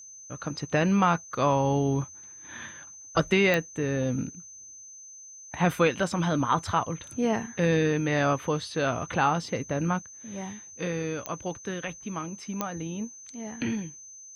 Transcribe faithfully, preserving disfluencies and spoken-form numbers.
at komme til Danmark, og, og det at øh, have forældre, som havde meget travlt yeah. øh, med at få os at klare os her i Danmark, yeah. øh, og brugte rigtig mange timer alene. Yeah.